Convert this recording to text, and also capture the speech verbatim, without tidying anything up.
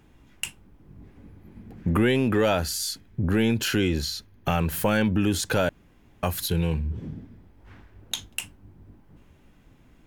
Green grass, green trees, and fine blue sky. Afternoon.